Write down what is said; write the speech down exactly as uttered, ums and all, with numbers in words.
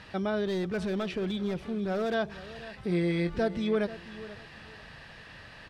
La madre de Plaza de Mayo, línea fundadora, eh, Tati, bueno,